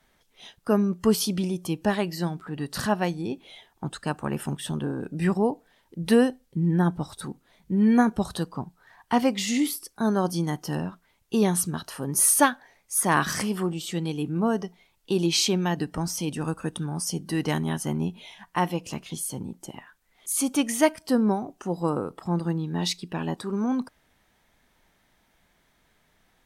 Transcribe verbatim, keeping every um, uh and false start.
comme possibilité par exemple de travailler, en tout cas pour les fonctions de bureau, de n'importe où, n'importe quand, avec juste un ordinateur et un smartphone. Ça, ça a révolutionné les modes et les schémas de pensée et du recrutement ces deux dernières années avec la crise sanitaire. C'est exactement, pour euh, prendre une image qui parle à tout le monde,